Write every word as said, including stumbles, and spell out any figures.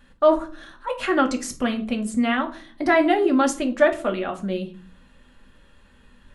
Oh, I cannot explain things now, and I know you must think dreadfully of me.